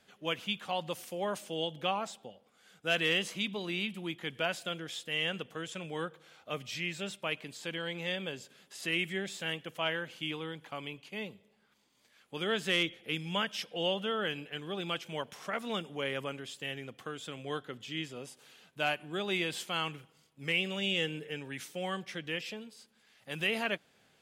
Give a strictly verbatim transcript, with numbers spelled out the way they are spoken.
what he called the fourfold gospel. That is, he believed we could best understand the person and work of Jesus by considering him as Savior, Sanctifier, Healer, and coming King. Well, there is a, a much older and, and really much more prevalent way of understanding the person and work of Jesus that really is found mainly in, in Reformed traditions. And they had a